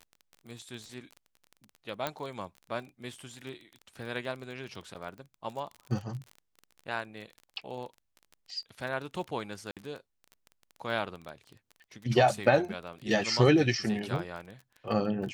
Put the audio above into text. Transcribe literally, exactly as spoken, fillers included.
Mesut Özil ya ben koymam. Ben Mesut Özil'i Fener'e gelmeden önce de çok severdim. Ama Hı hı. yani o Fener'de top oynasaydı koyardım belki. Çünkü çok Ya sevdiğim bir ben adam. ya İnanılmaz şöyle bir zeka düşünüyorum. yani. Aynen.